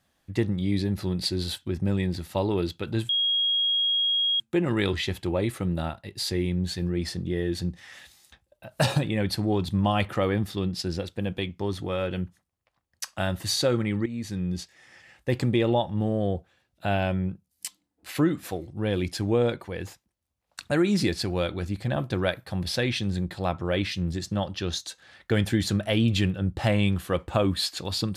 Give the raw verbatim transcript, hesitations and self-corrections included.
didn't use influencers with millions of followers, but there's been a real shift away from that, it seems, in recent years, and you know, towards micro influencers. That's been a big buzzword, and um, for so many reasons, they can be a lot more um, fruitful, really, to work with. They're easier to work with. You can have direct conversations and collaborations. It's not just going through some agent and paying for a post or something